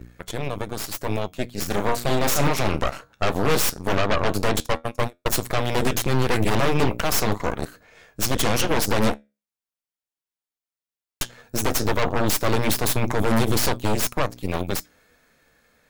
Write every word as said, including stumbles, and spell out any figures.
nowego systemu opieki zdrowotnej na samorządach. A W S wolała oddać zarządzanie placówkami medycznymi regionalnym kasom chorych. Zwyciężyło zdanie zdecydował o ustaleniu stosunkowo niewysokiej składki na ubezpieczenie.